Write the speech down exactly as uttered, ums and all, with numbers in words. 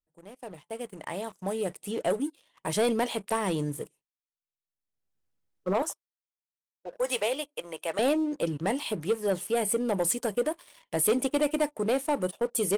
الكنافة محتاجة تنقعيها في مَيّة كتير أوي عشان الملح بتاعها ينزل، خلاص؟ وخدي بالِك إن كمان الملح بيفضل فيها سِنّة بسيطة كده، بس أنتِ كده، كده الكنافة بتحطّي زبدة